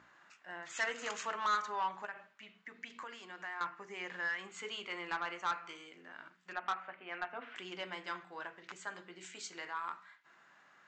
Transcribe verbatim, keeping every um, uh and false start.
Eh, se avete un formato ancora più, più piccolino da poter inserire nella varietà del, della pasta che gli andate a offrire, meglio ancora, perché essendo più difficile da